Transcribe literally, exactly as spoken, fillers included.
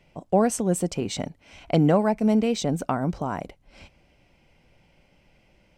or a solicitation, and no recommendations are implied.